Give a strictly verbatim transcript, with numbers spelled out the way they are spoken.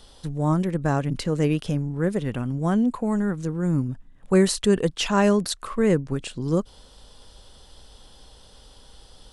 wandered about until they became riveted on one corner of the room, where stood a child's crib which looked